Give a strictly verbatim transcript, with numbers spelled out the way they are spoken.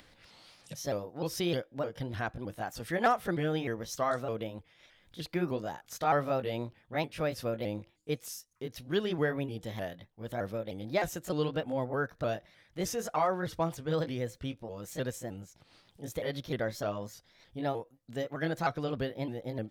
So we'll see what can happen with that. So if you're not familiar with star voting, just Google that. Star voting, ranked choice voting. It's it's really where we need to head with our voting. And yes, it's a little bit more work, but this is our responsibility as people, as citizens, is to educate ourselves. You know, that we're going to talk a little bit in the, in a